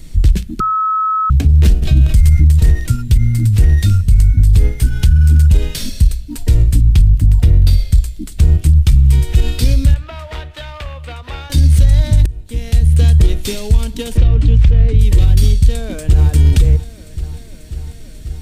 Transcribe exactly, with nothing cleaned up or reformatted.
Your soul to save an eternal